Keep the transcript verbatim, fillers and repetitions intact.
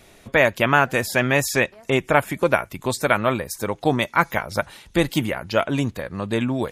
Chiamate, sms e traffico dati costeranno all'estero come a casa per chi viaggia all'interno dell'U E.